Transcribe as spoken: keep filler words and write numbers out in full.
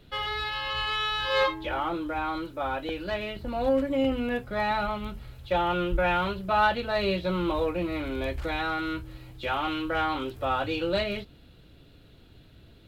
John Brown's body lays moldering in the ground. John Brown's body lays a moldering in the ground. John Brown's body lays